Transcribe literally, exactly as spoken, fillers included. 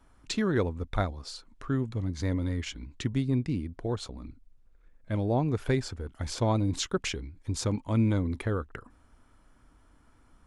material of the palace proved on examination to be indeed porcelain, and along the face of it I saw an inscription in some unknown character.